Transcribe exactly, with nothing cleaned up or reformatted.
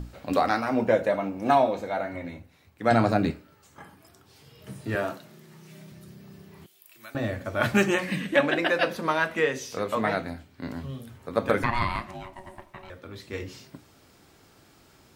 untuk anak-anak muda zaman now sekarang ini. Gimana Mas Andi? Ya gimana ya katanya? Yang penting tetap semangat guys. Tetap okay. semangat ya. Hmm. Tetap berkarya. Ya terus guys.